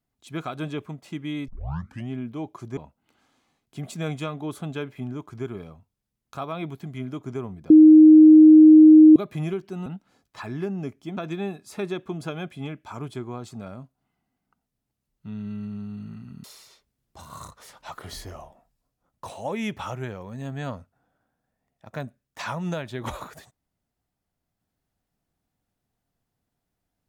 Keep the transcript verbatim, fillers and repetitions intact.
집에 가전제품, 티비, 비닐도 그대로. 김치 냉장고 손잡이 비닐도 그대로예요. 가방에 붙은 비닐도 그대로입니다. 뭔가 비닐을 뜯는 다른 느낌? 다디는 새 제품 사면 비닐 바로 제거하시나요? 음... 아, 글쎄요. 거의 바로예요. 왜냐면 약간 다음날 제거하거든요.